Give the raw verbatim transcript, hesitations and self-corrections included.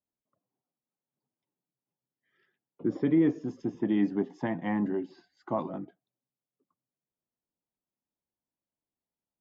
The city is sister cities with Saint Andrews, Scotland.